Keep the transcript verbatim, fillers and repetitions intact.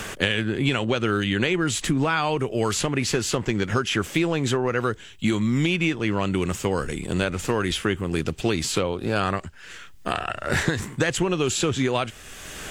Uh, you know, whether your neighbor's too loud or somebody says something that hurts your feelings or whatever, you immediately run to an authority, and that authority is frequently the police. So, yeah, I don't, uh, that's one of those sociological